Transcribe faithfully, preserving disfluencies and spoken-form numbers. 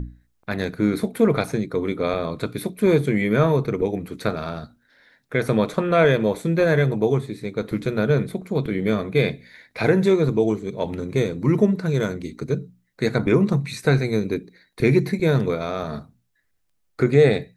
아니야, 그 속초를 갔으니까 우리가 어차피 속초에 좀 유명한 것들을 먹으면 좋잖아. 그래서 뭐 첫날에 뭐 순대나 이런 거 먹을 수 있으니까 둘째 날은 속초가 또 유명한 게 다른 지역에서 먹을 수 없는 게 물곰탕이라는 게 있거든? 그 약간 매운탕 비슷하게 생겼는데 되게 특이한 거야. 그게